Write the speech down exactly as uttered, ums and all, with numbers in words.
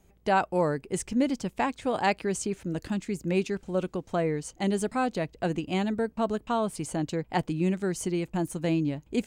dot org is committed to factual accuracy from the country's major political players and is a project of the Annenberg Public Policy Center at the University of Pennsylvania. If